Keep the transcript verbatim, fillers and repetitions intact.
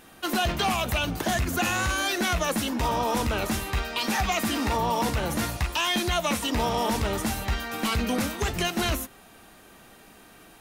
Like dogs and pigs, I never see more mess. I never see more mess. I never see more mess. And wickedness